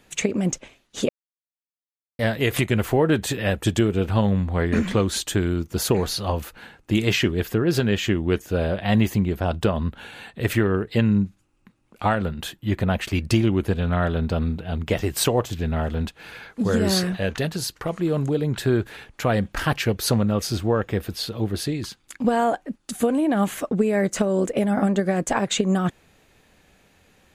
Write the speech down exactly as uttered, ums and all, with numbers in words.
treatment here. Uh, if you can afford it, uh, to do it at home where you're close to the source of the issue. If there is an issue with uh, anything you've had done, if you're in Ireland, you can actually deal with it in Ireland and, and get it sorted in Ireland, whereas yeah. uh, dentists are probably unwilling to try and patch up someone else's work if it's overseas. Well, funnily enough, we are told in our undergrad to actually not